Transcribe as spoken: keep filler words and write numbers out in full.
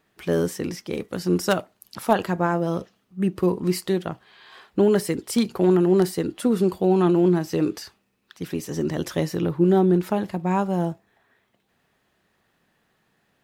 pladeselskab, og sådan, så folk har bare været, vi på, vi støtter. Nogen har sendt ti kroner, nogen har sendt tusind kroner, nogen har sendt, de fleste har sendt halvtreds eller hundrede, men folk har bare været